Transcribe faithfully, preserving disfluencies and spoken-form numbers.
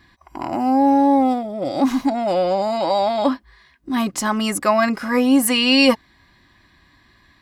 Oh, my tummy's going crazy.